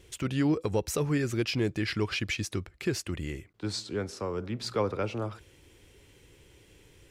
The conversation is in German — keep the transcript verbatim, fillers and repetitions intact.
Studio w obsahuje zrečne też lepszy przystup k studii. To jest jeden z lepszych od reszty.